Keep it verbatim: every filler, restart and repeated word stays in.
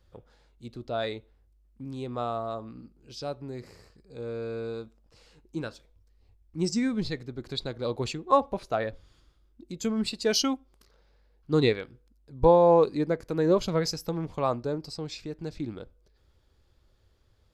I tutaj nie ma żadnych... Yy... Inaczej. Nie zdziwiłbym się, gdyby ktoś nagle ogłosił, o, powstaje. I czy bym się cieszył? No nie wiem. Bo jednak ta najnowsza wersja z Tomem Hollandem to są świetne filmy.